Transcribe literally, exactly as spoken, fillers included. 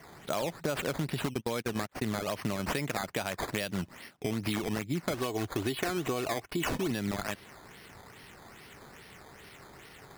Auch das öffentliche Gebäude maximal auf neunzehn Grad geheizt werden. Um die Energieversorgung zu sichern, soll auch die Schiene mehr ein